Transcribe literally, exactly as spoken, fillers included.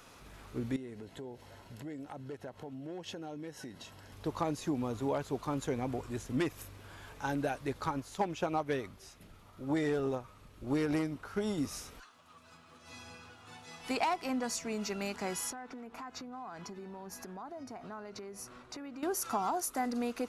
will be able to bring a better promotional message to consumers who are so concerned about this myth, and that the consumption of eggs will, will increase. The egg industry in Jamaica is certainly catching on to the most modern technologies to reduce cost and make it